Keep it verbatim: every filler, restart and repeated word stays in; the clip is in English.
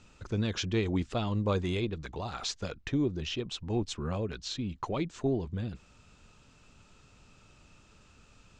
The next day we found by the aid of the glass that two of the ship's boats were out at sea, quite full of men.